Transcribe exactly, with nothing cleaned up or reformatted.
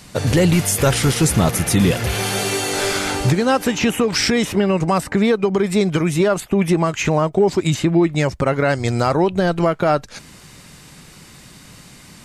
Для лиц старше шестнадцати лет. двенадцать часов шесть минут в Москве. Добрый день, друзья, в студии Макс Челноков. И сегодня в программе «Народный адвокат»